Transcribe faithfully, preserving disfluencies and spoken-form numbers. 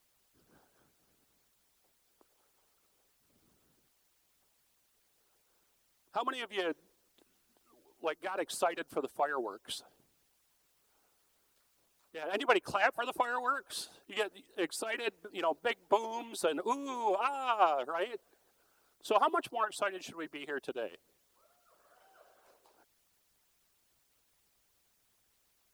How many of you like got excited for the fireworks? Yeah, anybody clap for the fireworks? You get excited, you know, big booms and ooh, ah, right? So how much more excited should we be here today?